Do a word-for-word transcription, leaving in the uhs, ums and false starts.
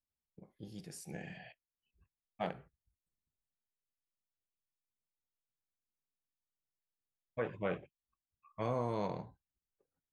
いいですね。はい。はい、はい。ああ、